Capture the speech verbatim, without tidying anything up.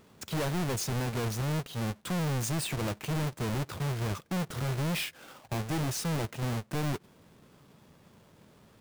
Ce qui arrive à ces magasins qui ont tout misé sur la clientèle étrangère ultra riche en délaissant la clientèle